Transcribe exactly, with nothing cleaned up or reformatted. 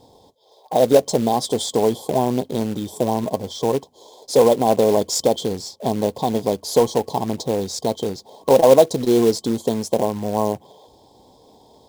I have yet to master story form in the form of a short. So right now they're like sketches, and they're kind of like social commentary sketches. But what I would like to do is do things that are more